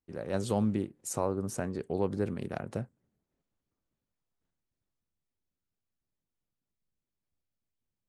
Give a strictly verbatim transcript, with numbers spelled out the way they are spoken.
İler- Yani zombi salgını sence olabilir mi ileride?